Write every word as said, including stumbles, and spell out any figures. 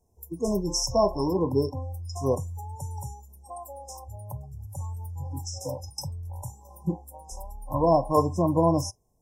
You're gonna get stuck a little bit. Look. Get stuck. Alright, probably some bonus.